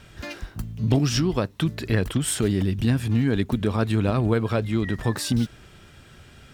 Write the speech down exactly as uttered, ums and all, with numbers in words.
Bonjour à toutes et à tous, soyez les bienvenus à l'écoute de Radiola, web radio de proximité.